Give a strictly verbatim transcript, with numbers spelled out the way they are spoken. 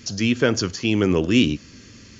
defensive team in the league.